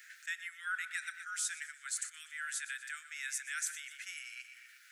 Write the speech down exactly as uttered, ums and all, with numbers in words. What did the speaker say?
Then you already get the person who was twelve years at Adobe as an S V P